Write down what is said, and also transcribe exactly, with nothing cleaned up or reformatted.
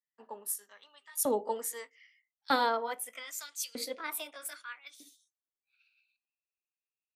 公司的，因为但是我公司，呃，我只跟他说九十八线都是华人。